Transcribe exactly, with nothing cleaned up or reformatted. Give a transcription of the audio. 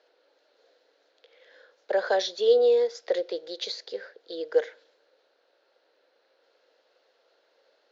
Прохождение стратегических игр.